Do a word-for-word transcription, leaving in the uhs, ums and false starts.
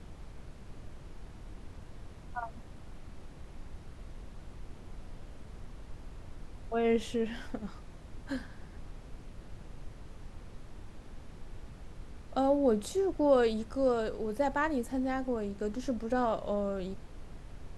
我也是。呃，我去过一个，我在巴黎参加过一个，就是不知道，呃，